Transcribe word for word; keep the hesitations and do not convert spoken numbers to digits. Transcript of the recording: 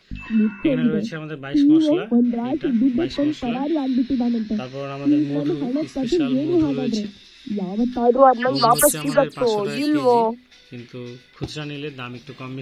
এখানে রয়েছে আমাদের বাইশ মশলা, এটা বাইশ মশলা। তারপর আমাদের মধু, স্পেশাল মধু রয়েছে। আমাদের পাঁচশো টাকা কেজি, কিন্তু খুচরা নিলে দাম একটু কম